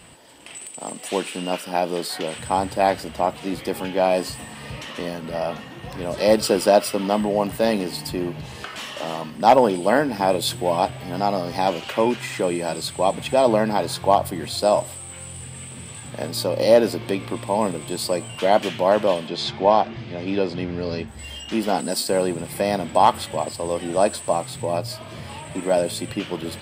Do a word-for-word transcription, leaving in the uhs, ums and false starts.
I'm fortunate enough to have those uh, contacts and talk to these different guys. And, uh, you know, Ed says that's the number one thing is to um, not only learn how to squat, you know, not only have a coach show you how to squat, but you got to learn how to squat for yourself. And so Ed is a big proponent of just like grab the barbell and just squat. You know, he doesn't even really, he's not necessarily even a fan of box squats, although he likes box squats. He'd rather see people just